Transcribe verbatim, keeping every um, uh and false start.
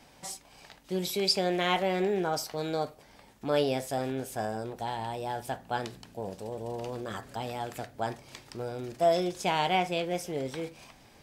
들쑤셔 날은 노수nud 뭐여선 선가얄석반 고도로 낙가얄석반 문들 자라 제베슬주